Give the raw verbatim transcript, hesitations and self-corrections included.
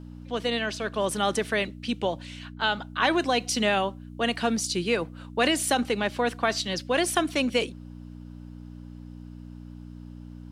within inner circles and all different people. Um, I would like to know, when it comes to you, what is something, my fourth question is, what is something that